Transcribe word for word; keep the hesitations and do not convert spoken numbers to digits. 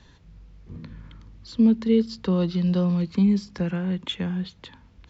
смотреть сто один далматинец вторая часть